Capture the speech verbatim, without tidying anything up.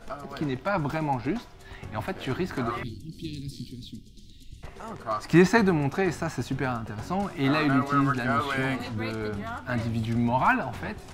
ah, ouais. qui n'est pas vraiment juste. Et en fait, tu risques de empirer la situation. Ce qu'il essaie de montrer, et ça c'est super intéressant, et là il utilise la notion d'individu moral en fait,